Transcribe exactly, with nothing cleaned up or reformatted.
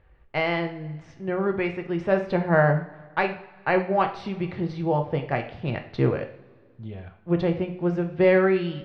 And Naru basically says to her, I I want to because you all think I can't do it. Yeah. Which I think was a very